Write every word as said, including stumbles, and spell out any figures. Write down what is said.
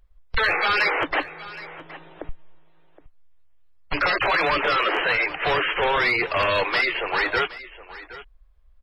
Car twenty-one's on the scene, four-story uh, masonry. There's